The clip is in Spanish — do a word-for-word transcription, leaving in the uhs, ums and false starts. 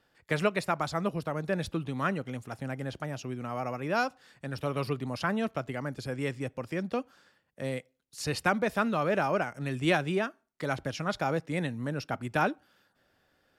¿Qué es lo que está pasando justamente en este último año? Que la inflación aquí en España ha subido una barbaridad en estos dos últimos años, prácticamente ese diez, diez por ciento. Eh, se está empezando a ver ahora en el día a día que las personas cada vez tienen menos capital